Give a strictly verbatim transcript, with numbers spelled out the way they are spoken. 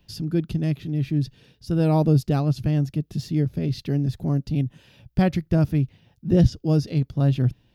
some good connection issues so that all those Dallas fans get to see your face during this quarantine. Patrick Duffy, this was a pleasure.